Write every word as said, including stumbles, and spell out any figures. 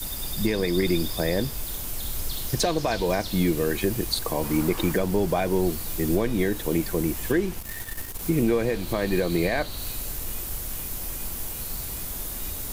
daily reading plan. It's on the Bible After You version. It's called the Nicky Gumbel Bible in One Year, twenty twenty-three. You can go ahead and find it on the app.